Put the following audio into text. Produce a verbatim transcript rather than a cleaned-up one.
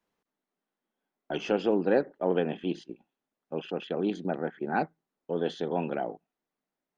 Això és el dret al benefici, el socialisme refinat o de segon grau.